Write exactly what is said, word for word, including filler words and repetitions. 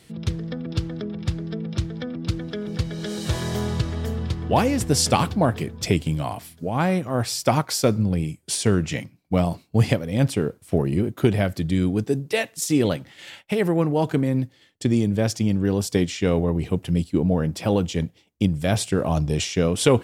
Why is the stock market taking off? Why are stocks suddenly surging? Well, we have an answer for you. It could have to do with the debt ceiling. Hey, everyone, welcome in to the Investing in Real Estate show, where we hope to make you a more intelligent investor on this show. So